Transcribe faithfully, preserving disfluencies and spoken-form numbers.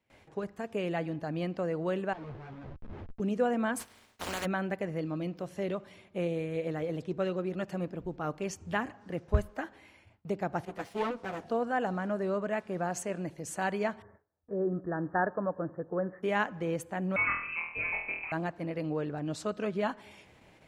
Respuesta que el Ayuntamiento de Huelva, unido además a una demanda que desde el momento cero eh, el, el equipo de Gobierno está muy preocupado, que es dar respuesta de capacitación para toda la mano de obra que va a ser necesaria eh, implantar como consecuencia de estas nuevas que van a tener en Huelva. Nosotros ya